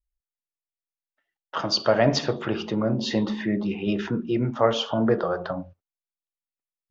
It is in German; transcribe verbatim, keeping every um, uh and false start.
Transparenzverpflichtungen sind für die Häfen ebenfalls von Bedeutung.